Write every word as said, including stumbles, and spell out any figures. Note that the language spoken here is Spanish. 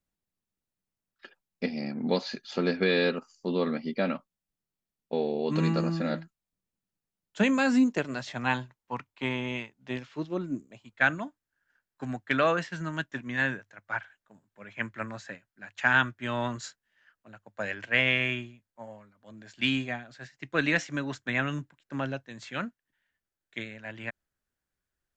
Eh, ¿vos solés ver fútbol mexicano o otro Mm, internacional? soy más de internacional, porque del fútbol mexicano, como que luego a veces no me termina de atrapar, como por ejemplo, no sé, la Champions, o la Copa del Rey, o la Bundesliga, o sea, ese tipo de ligas sí me gustan, me llaman un poquito más la atención que la liga.